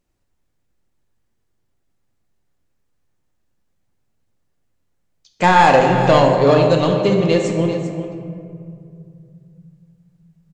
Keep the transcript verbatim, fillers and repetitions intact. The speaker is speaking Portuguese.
Cara, então, eu ainda não terminei a segunda.